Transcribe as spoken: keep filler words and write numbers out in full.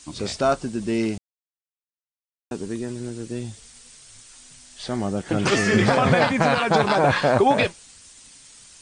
Okay. So started the day at the beginning of the day. Some other country. Comunque